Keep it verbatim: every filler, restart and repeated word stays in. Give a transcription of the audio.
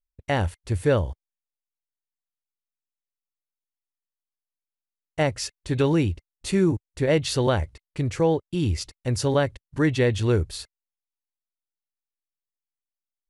f to fill, x to delete, two to edge select, Control East and select bridge edge loops.